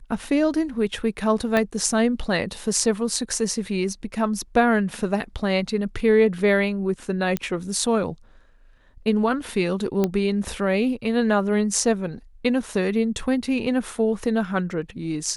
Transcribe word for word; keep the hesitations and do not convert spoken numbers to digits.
A field in which we cultivate the same plant for several successive years becomes barren for that plant in a period varying with the nature of the soil. In one field it will be in three, in another in seven, in a third in twenty, in a fourth in a hundred years.